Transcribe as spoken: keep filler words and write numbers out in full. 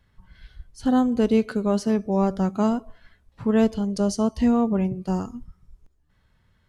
사람들이 그것을 모아다가 불에 던져서 태워 버린다.